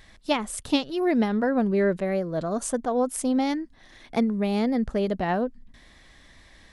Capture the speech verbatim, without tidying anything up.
"Yes, can't you remember when we were very little," said the old seaman, "and ran and played about?"